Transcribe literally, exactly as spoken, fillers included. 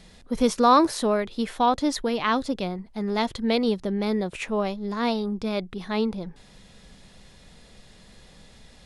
With his long sword he fought his way out again and left many of the men of Troy lying dead behind him.